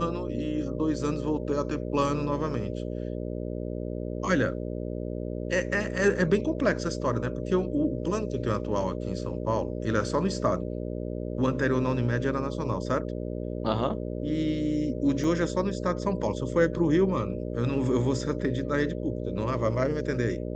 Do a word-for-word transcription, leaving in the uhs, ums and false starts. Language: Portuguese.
e dois anos voltei a ter plano novamente. Olha, é, é, é é bem complexa a história, né? Porque o, o plano que eu tenho atual aqui em São Paulo, ele é só no estado. O anterior na Unimed era nacional, certo? Aham. E o de hoje é só no estado de São Paulo. Se eu for aí pro Rio, mano, eu não eu vou ser atendido na rede pública. Não vai mais me atender aí.